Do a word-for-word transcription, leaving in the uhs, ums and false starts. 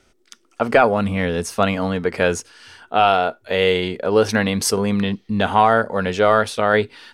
I've got one here that's funny only because uh, a, a listener named Salim Nahar, or Najar, sorry,